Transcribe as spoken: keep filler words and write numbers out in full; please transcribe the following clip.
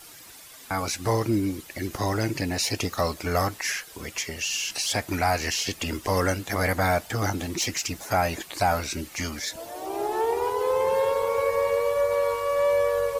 I was born in Poland in a city called Lodz, which is the second largest city in Poland. There were about two hundred sixty-five thousand Jews.